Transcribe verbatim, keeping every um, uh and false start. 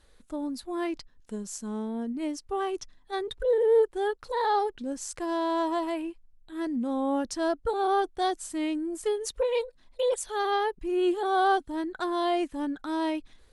Thorns white, the sun is bright, and blue the cloudless sky. And not a bird that sings in spring is happier than I, than I.